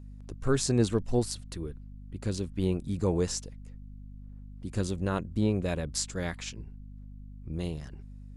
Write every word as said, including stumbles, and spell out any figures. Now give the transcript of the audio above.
The person is repulsive to it because of being egoistic, because of not being that abstraction, man.